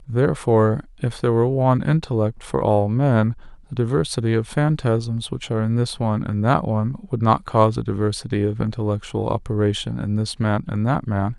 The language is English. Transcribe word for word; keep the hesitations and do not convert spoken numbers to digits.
Therefore, if there were one intellect for all men, the diversity of phantasms which are in this one and that one would not cause a diversity of intellectual operation in this man and that man,